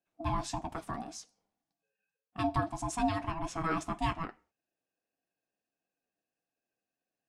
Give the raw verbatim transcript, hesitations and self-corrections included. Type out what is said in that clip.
de los siete tazones. Entonces el Señor regresará a esta tierra